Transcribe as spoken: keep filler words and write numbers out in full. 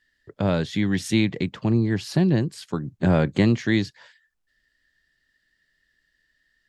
Uh, she received a twenty-year sentence for uh, Gentry's